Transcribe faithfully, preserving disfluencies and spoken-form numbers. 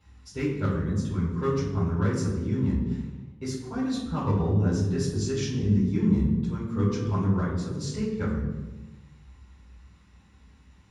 state governments to encroach upon the rights of the Union is quite as probable as a disposition in the Union to encroach upon the rights of a state government.